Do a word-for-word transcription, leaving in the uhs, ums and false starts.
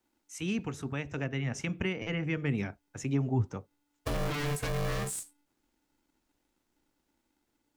Sí, por supuesto, Caterina, siempre eres bienvenida, así que un gusto.